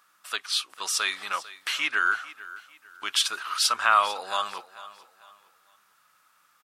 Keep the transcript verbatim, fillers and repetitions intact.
like we'll say, you know, Peter, which somehow along the